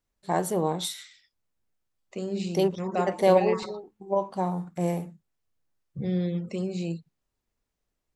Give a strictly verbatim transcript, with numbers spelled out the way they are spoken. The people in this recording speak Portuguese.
casa, eu acho. Tem Entendi. que Não dá ir pra até trabalhar de... o o local. É. Hum, entendi.